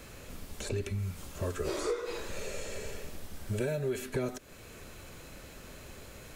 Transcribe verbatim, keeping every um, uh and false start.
sleeping wardrobes. Then we've got